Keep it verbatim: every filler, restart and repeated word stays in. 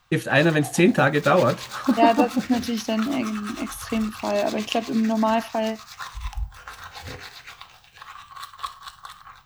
Hilft einer, wenn es zehn Tage dauert? Ja, das ist natürlich dann ein Extremfall. Aber ich glaube, im Normalfall